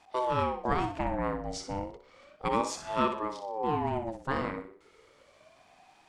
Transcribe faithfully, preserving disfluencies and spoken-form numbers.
He had a blanket around his head, and his head was nearly on the fire.